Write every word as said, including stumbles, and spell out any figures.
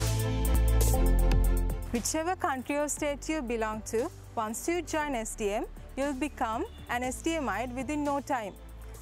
Whichever country or state you belong to, once you join S D M, you'll become an S D M ite within no time.